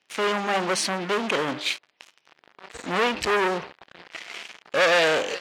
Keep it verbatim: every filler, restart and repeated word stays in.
foi uma emoção bem grande. Muito... É,